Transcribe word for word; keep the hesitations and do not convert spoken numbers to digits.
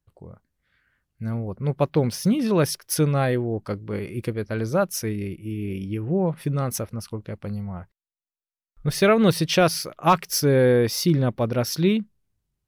такое. Ну, вот. Ну, потом снизилась цена его, как бы, и капитализации, и его финансов, насколько я понимаю. Но все равно сейчас акции сильно подросли.